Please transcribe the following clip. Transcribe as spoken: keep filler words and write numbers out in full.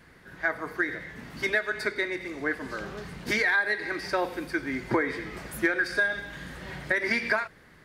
have her freedom. He never took anything away from her. He added himself into the equation. You understand? And he got